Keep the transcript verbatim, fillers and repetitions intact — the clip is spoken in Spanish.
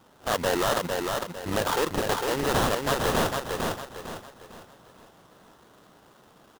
a volar, a volar, mejor que te pongas zapatos.